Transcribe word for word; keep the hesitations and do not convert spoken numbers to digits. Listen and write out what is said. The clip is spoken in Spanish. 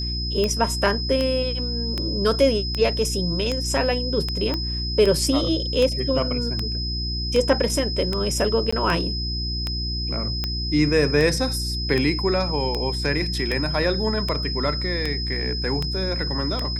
Es bastante, mm, no te diría que es inmensa la industria, pero Claro, sí es sí está presente. un, sí está presente, no es algo que no haya. Claro. Y de, de esas películas o, o series chilenas, ¿hay alguna en particular que, que te guste recomendar o qué?